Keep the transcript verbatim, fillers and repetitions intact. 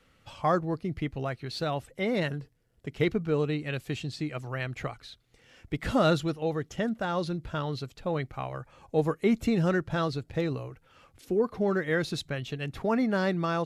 hardworking people like yourself and the capability and efficiency of Ram trucks. Because with over ten thousand pounds of towing power, over eighteen hundred pounds of payload, four-corner air suspension, and twenty-nine mile